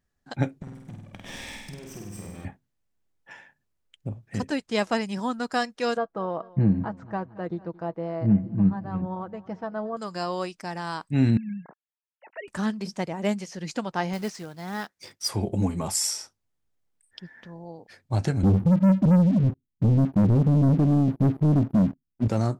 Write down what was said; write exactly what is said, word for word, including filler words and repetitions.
ね、そうですよね。そうえ、かといってやっぱり日本の環境だとうん、暑かったりとかうん、で、おうん、花もね、華奢なものが多いから、うん。うん、管理したりアレンジする人も大変ですよね。そう思います。きっと。まあでも、だな